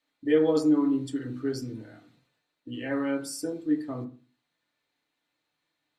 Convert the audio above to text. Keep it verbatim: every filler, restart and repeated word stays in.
There was no need to imprison her. The Arabs simply con-